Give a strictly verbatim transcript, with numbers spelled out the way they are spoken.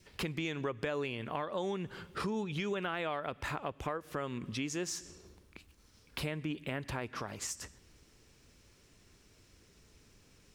can be in rebellion. Our own, who you and I are ap- apart from Jesus, can be anti-Christ.